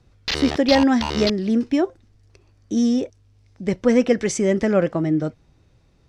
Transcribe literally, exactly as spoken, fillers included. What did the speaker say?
Su historial no es bien limpio y después de que el presidente lo recomendó.